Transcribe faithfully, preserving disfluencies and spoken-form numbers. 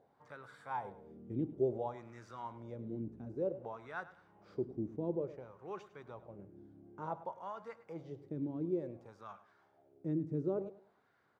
الخیل، یعنی قوای نظامی منتظر باید شکوفا باشه، رشد پیدا کنه. ابعاد اجتماعی انتظار انتظار